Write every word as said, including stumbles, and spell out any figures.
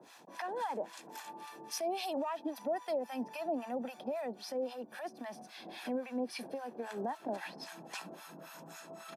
God! Say you hate Washington's birthday or Thanksgiving and nobody cares. But say you hate Christmas and everybody makes you feel like you're a leper or something.